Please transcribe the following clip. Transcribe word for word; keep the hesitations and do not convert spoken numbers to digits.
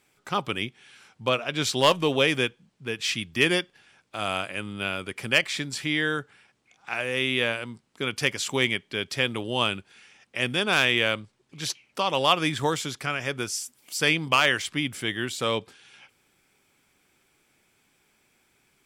company, but I just love the way that, that she did it uh, and uh, the connections here. I, uh, I'm going to take a swing at uh, ten to one. And then I um, just thought a lot of these horses kind of had the same buyer speed figures. So